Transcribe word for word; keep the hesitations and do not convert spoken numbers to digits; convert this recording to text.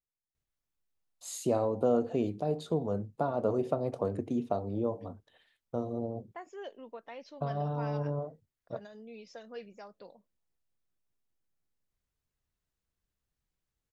小的可以带出门，大的会放在同一个地方用嘛？呃，但是如果带出门的话，啊，可能女生会比较多。